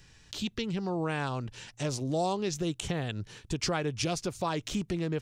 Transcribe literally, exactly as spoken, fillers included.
keeping him around as long as they can to try to justify keeping him if